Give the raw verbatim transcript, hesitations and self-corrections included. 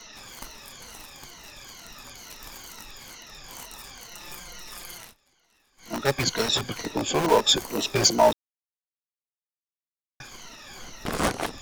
Non capisco adesso perché con Solvox lo Space Mouse